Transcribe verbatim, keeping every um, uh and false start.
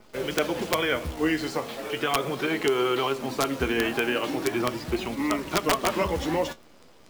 Mais t'as beaucoup parlé, hein. Oui, c'est ça. Tu t'es raconté que le responsable, il t'avait raconté des indiscrétions. Mmh. Toi, toi, quand tu manges...